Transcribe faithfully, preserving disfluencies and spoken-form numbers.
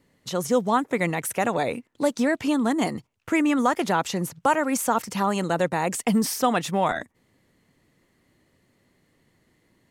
you'll want for your next getaway, like European linen, premium luggage options, buttery soft Italian leather bags, and so much more.